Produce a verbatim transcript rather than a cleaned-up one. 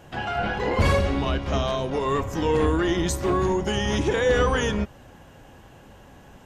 My power flurries through the air in